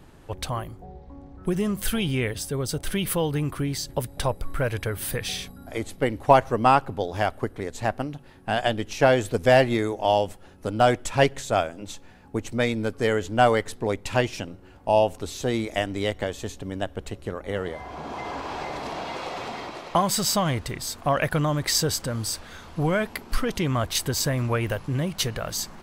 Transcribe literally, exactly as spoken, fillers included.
time. Within three years, there was a threefold increase of top predator fish. It's been quite remarkable how quickly it's happened, uh, and it shows the value of the no-take zones, which mean that there is no exploitation of the sea and the ecosystem in that particular area. Our societies, our economic systems, work pretty much the same way that nature does,